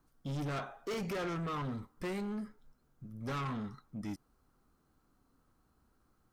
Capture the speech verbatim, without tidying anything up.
Il a également peint dans des